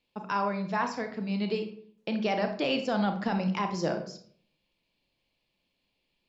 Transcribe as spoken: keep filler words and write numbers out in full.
of our investor community and get updates on upcoming episodes.